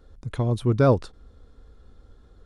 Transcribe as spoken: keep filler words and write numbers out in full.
The cards were dealt.